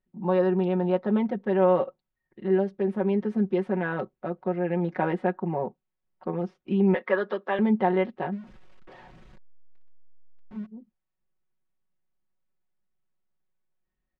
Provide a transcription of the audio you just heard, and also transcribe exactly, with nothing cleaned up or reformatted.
voy a dormir inmediatamente, pero los pensamientos empiezan a, a correr en mi cabeza como, como, s- y me quedo totalmente alerta. Ujú.